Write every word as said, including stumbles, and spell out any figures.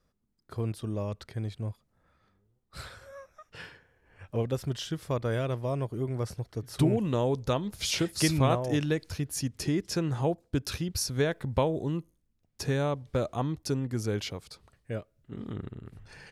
Konsulat kenne ich noch. Aber das mit Schifffahrt, ja, da war noch irgendwas noch dazu. Donau, Dampfschiffsfahrt, genau. Elektrizitäten, Hauptbetriebswerk, Bauunterbeamtengesellschaft. Ja. Hm.